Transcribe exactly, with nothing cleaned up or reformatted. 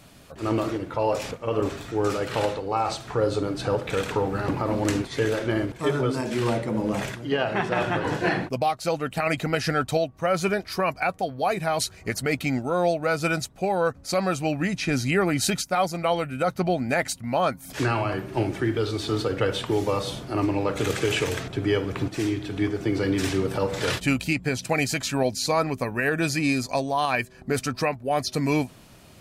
and I'm not going to call it the other word, I call it the last president's healthcare program. I don't want to even say that name. Other it was, than that, you like them a lot. Yeah, exactly. The Box Elder County Commissioner told President Trump at the White House it's making rural residents poorer. Summers will reach his yearly six thousand dollars deductible next month. Now I own three businesses, I drive school bus, and I'm an elected official to be able to continue to do the things I need to do with healthcare. To keep his twenty-six-year-old son with a rare disease alive, Mister Trump wants to move